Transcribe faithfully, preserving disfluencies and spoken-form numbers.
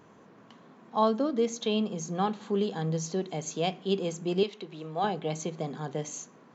Although this strain is not fully understood as yet, it is believed to be more aggressive than others.